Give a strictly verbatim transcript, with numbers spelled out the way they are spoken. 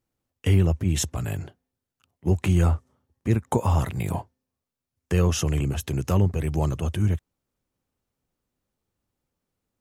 Eila Piispanen. Lukija Pirkko Aarnio. Teos on ilmestynyt alun perin vuonna tuhatyhdeksänsataa.